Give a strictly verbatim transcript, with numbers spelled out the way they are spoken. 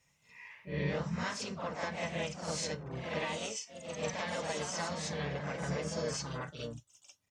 Los más importantes restos sepulcrales están localizados en el departamento de San Martín.